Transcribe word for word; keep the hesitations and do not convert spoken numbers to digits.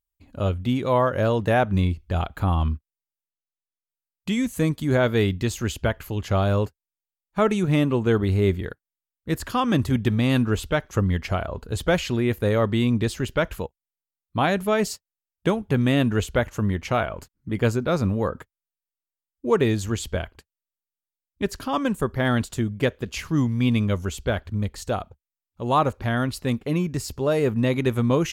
of d r l dabney dot com. Do you think you have a disrespectful child? How do you handle their behavior? It's common to demand respect from your child, especially if they are being disrespectful. My advice? Don't demand respect from your child, because it doesn't work. What is respect? It's common for parents to get the true meaning of respect mixed up. A lot of parents think any display of negative emotion